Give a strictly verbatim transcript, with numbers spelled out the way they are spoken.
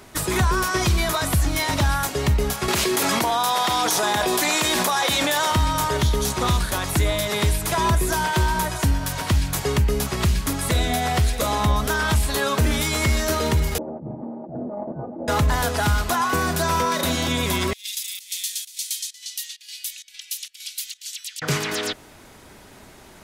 Крайнего снега. Может, ты поймешь, что хотели сказать те, кто нас любил. Все это подари.